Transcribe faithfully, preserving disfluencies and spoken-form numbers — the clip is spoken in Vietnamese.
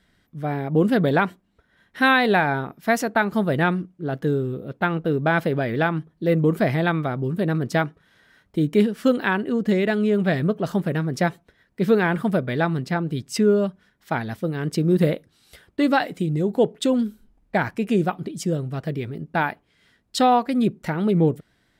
và bốn phẩy bảy mươi lăm. Hai là Fed sẽ tăng không phẩy năm, là từ tăng từ ba phẩy bảy mươi lăm lên bốn phẩy hai mươi lăm và bốn phẩy năm phần trăm. Thì cái phương án ưu thế đang nghiêng về mức là không phẩy năm phần trăm. Cái phương án không phẩy bảy mươi lăm phần trăm thì chưa phải là phương án chiếm ưu thế. Tuy vậy thì nếu gộp chung cả cái kỳ vọng thị trường vào thời điểm hiện tại cho cái nhịp tháng mười một